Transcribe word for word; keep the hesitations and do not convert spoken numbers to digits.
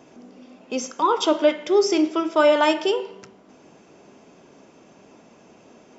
Is all chocolate too sinful for your liking?